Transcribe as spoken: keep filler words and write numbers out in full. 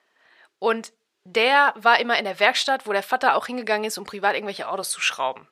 Und der war immer in der Werkstatt, wo der Vater auch hingegangen ist, um privat irgendwelche Autos zu schrauben.